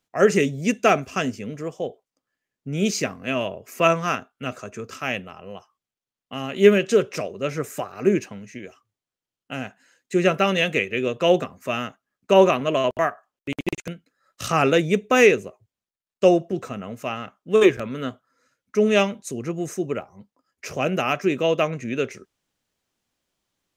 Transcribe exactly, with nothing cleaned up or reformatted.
而且一旦判刑之后，你想要翻案那可就太难了啊，因为这走的是法律程序啊。哎，就像当年给这个高岗翻案，高岗的老伴儿李立群喊了一辈子都不可能翻案，为什么呢？中央组织部副部长传达最高当局的指